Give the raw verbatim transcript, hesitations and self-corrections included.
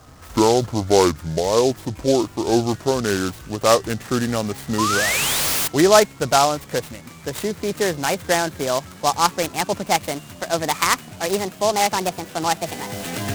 Drone provides mild support for overpronators without intruding on the smooth ride. We like the balanced cushioning. The shoe features nice ground feel while offering ample protection for over the half or even full marathon distance for more efficient runners.